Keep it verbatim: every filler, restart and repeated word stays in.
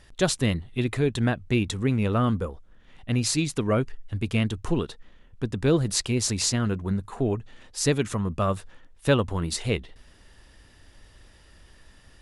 Just then, it occurred to Map B to ring the alarm bell, and he seized the rope and began to pull it, but the bell had scarcely sounded when the cord, severed from above, fell upon his head.